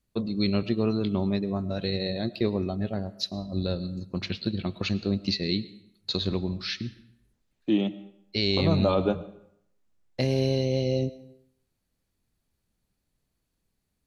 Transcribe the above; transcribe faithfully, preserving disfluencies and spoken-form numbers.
di cui non ricordo il nome, devo andare anche io con la mia ragazza al, al concerto di Franco centoventisei, non so se lo conosci. Sì. E, Quando mm, andate? e